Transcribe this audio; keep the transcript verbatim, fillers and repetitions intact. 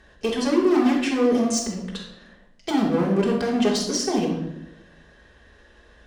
It was only a natural instinct. Anyone would have done just the same.